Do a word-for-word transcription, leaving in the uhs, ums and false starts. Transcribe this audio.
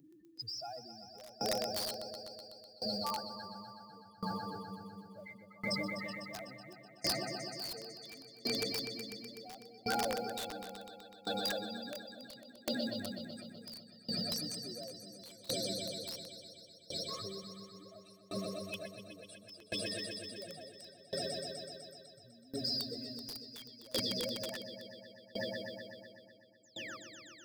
deciding what was not